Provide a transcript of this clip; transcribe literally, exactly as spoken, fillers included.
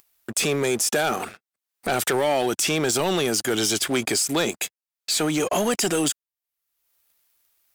Her teammates down. After all, a team is only as good as its weakest link, so you owe it to those